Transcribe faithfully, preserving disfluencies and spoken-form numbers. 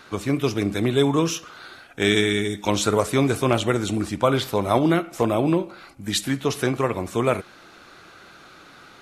doscientos veinte mil euros, eh, conservación de zonas verdes municipales, zona uno, zona uno, distritos Centro Arganzuela.